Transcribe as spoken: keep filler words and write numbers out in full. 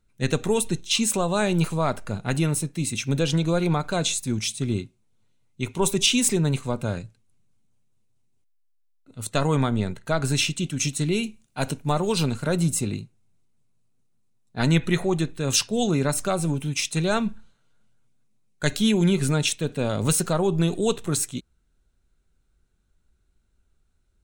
Это просто числовая нехватка, одиннадцать тысяч. Мы даже не говорим о качестве учителей. Их просто численно не хватает. Второй момент. Как защитить учителей от отмороженных родителей? Они приходят в школы и рассказывают учителям, какие у них, значит, это высокородные отпрыски.